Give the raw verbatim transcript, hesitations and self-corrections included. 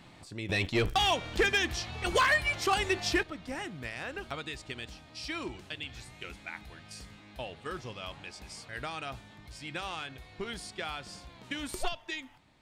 To me, thank you. Oh, Kimmich! Why are you trying to chip again, man? How about this, Kimmich? Shoot! And he just goes backwards. Oh, Virgil, though, misses. Maradona, Zidane, Puskas, do something!